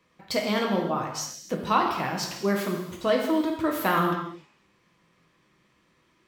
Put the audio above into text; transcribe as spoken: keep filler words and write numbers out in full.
to Animal Wise, the podcast where from playful to profound,